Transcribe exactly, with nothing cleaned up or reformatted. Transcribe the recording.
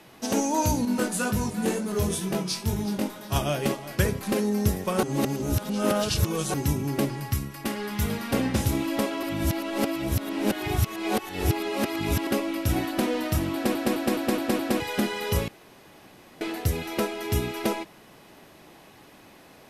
Nad zawodniem rozluczku, aj peknú panu náš rozum.